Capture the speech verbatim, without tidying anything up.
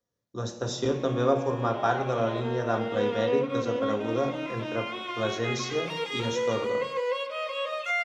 L'estació també va formar part de la línia d'ample ibèric desapareguda entre Plasència i Astorga.